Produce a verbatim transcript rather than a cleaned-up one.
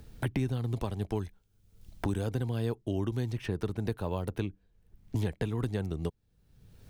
തട്ടിയതാണെന്ന് പറഞ്ഞപ്പോൾ പുരാതനമായ ഓടുമേഞ്ഞ ക്ഷേത്രത്തിന്റെ കവാടത്തിൽ ഞെട്ടലോടെ ഞാൻ നിന്നു.